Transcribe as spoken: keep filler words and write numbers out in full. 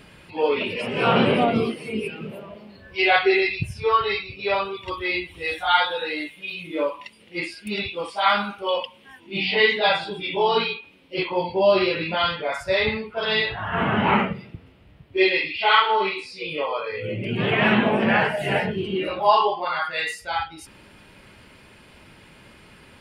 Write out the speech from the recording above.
voi e la benedizione di Dio Onnipotente, Padre, Figlio e Spirito Santo discenda su di voi e con voi rimanga sempre. Amen. Benediciamo il Signore. Benediciamo, grazie a Dio. Di nuovo buona festa di